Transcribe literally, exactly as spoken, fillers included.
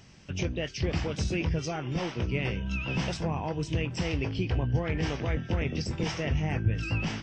Trip that trip, but see, cause I know the game. That's why I always maintain to keep my brain in the right frame, just in case that happens.